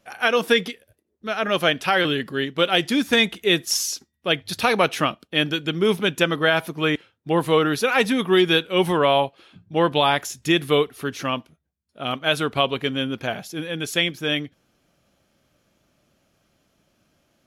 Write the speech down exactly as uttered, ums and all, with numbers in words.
I don't think, I don't know if I entirely agree, but I do think it's like, just talking about Trump and the, the movement demographically, more voters. And I do agree that overall, more blacks did vote for Trump um, as a Republican than in the past. And, and the same thing